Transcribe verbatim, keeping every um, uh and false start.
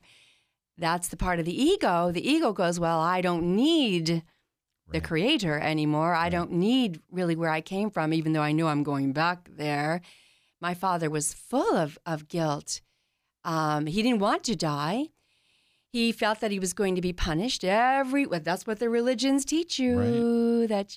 That's the part of the ego. The ego goes, well, I don't need right. the creator anymore. I right. don't need really where I came from, even though I know I'm going back there. My father was full of, of guilt. Um, he didn't want to die. He felt that he was going to be punished every, well, that's what the religions teach you, right. that